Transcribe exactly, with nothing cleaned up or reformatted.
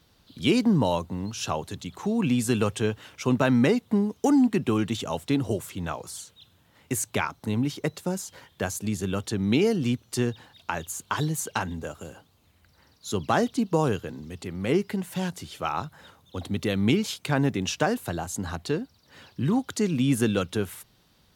Jeden Morgen schaute die Kuh Lieselotte schon beim Melken ungeduldig auf den Hof hinaus. Es gab nämlich etwas, das Lieselotte mehr liebte als alles andere. Sobald die Bäuerin mit dem Melken fertig war und mit der Milchkanne den Stall verlassen hatte, lugte Lieselotte